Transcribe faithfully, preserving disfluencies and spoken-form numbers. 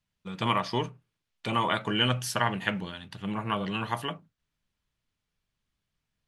تامر عاشور. انا وقع كلنا الصراحه بنحبه يعني، انت فاهم، رحنا حضرنا له حفله.